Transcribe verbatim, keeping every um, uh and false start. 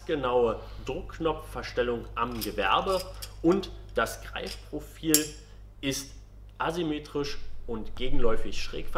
genaue Druckknopfverstellung am Gewerbe und das Greifprofil ist asymmetrisch und gegenläufig schräg